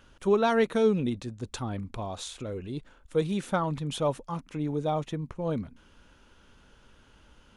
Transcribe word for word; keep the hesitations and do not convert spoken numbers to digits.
To Alaric only did the time pass slowly, for he found himself utterly without employment.